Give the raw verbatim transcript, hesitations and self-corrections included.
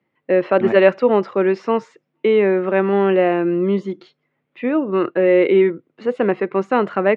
Heu, faire des Ouais. allers-retours entre le sens et heu, vraiment la musique pure, bon, heu et ça, ça m'a fait penser à un travail